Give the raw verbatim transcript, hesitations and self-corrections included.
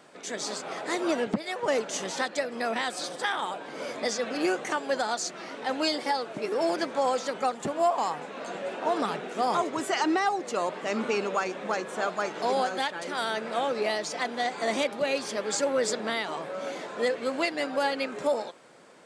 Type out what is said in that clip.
Waitresses. I've never been a waitress. I don't know how to start. They said, will you come with us and we'll help you? All the boys have gone to war. Oh, my God. Oh, was it a male job, then, being a wait, waiter? Wait, oh, at that days? time, oh, yes. And the, the head waiter was always a male. The, the women weren't important.